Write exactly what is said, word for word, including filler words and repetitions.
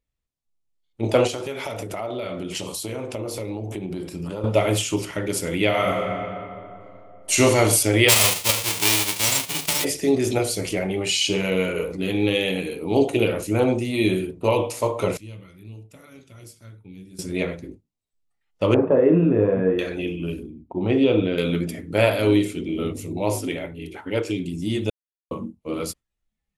انت مش هتلحق تتعلق بالشخصية. انت مثلا ممكن بتتغدى عايز تشوف حاجة سريعة، تشوفها في السريع أو في وقت البريك بتاعك، عايز تنجز نفسك يعني. مش لأن ممكن الأفلام دي تقعد تفكر فيها بعدين وبتاع، أنت عايز حاجة كوميديا سريعة كده. طب أنت إيه ال- يعني ال- الكوميديا اللي اللي بتحبها قوي في ال- في مصر، يعني الحاجات الجديدة